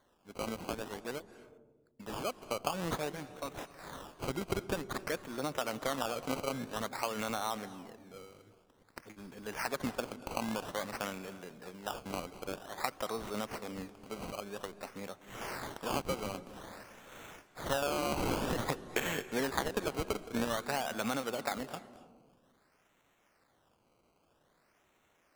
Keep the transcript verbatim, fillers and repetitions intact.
بتعمل حاجه زي كده بالظبط. فتعلم مساعدين خالص. فدي طريقه التريكات اللي انا اتعلمتها من علاقات مثلا وانا بحاول ان انا اعمل ال- ال- الحاجات المختلفه اللي بتتحمر، سواء مثلا ال- ال- اللحمه او الفراخ او حتى الرز نفسه، يعني الرز بقى بياخد التحميره وهكذا. ف من الحاجات اللي فضلت ان وقتها لما انا بدات اعملها